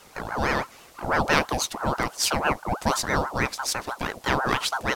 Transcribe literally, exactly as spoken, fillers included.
And we're, we're back in story, but so we're, we're placing our lives and stuff like that. That will actually